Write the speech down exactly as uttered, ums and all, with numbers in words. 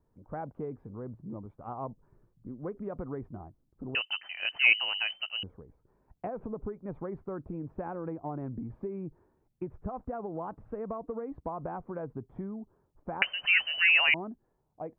and crab cakes and ribs and other stuff. I'll, wake me up at race nine for the this race. As for the Preakness, race thirteen, Saturday on N B C. It's tough to have a lot to say about the race. Bob Baffert has the two fast on. Like,